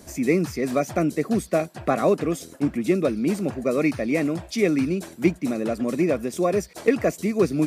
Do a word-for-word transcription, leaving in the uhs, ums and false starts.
incidencia es bastante justa. Para otros, incluyendo al mismo jugador italiano, Chiellini, víctima de las mordidas de Suárez, el castigo es muy